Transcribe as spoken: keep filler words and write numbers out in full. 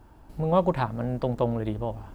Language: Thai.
มึงว่ากูถามมันตรงๆเลยดีป่าววะ